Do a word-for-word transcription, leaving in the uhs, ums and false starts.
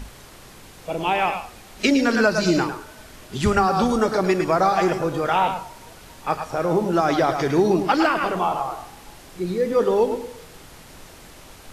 फरमाया इन्नल्लज़ीना युनादूनका मिन वराइल हुजुरात अक्सरुहुम ला याकिलून। अल्लाह फरमा रहा है कि ये जो लोग